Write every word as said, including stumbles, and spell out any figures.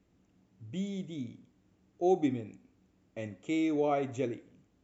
B D Obimin and K Y Jelly